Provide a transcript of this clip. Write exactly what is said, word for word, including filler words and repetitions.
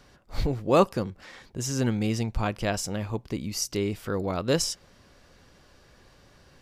Welcome. This is an amazing podcast, and I hope that you stay for a while. This